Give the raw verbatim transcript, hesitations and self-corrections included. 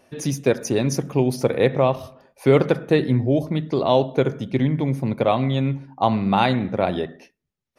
Das Zisterzienserkloster Ebrach förderte im Hochmittelalter die Gründung von Grangien am Main-Dreieck.